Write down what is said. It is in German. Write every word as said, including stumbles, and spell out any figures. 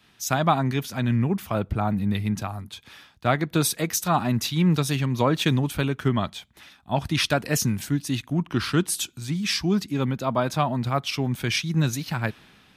Cyberangriffs einen Notfallplan in der Hinterhand. Da gibt es extra ein Team, das sich um solche Notfälle kümmert. Auch die Stadt Essen fühlt sich gut geschützt. Sie schult ihre Mitarbeiter und hat schon verschiedene Sicherheiten.